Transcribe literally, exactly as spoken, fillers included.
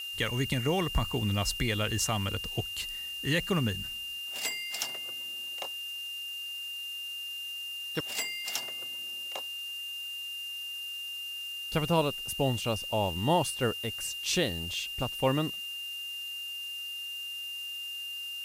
och vilken roll pensionerna spelar i samhället och i ekonomin. Kapitalet sponsras av Master Exchange, plattformen